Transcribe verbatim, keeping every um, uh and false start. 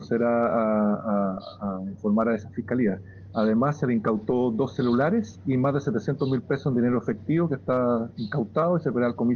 procederá a, a, a informar a esa fiscalía. Además, se le incautó dos celulares y más de setecientos mil pesos en dinero efectivo que está incautado y se verá al comisario.